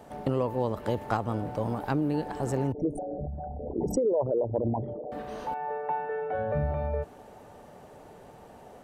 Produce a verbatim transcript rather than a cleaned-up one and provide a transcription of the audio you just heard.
in looga wada qayb qaadan doono amniga xasilintiisa si loo helo horumar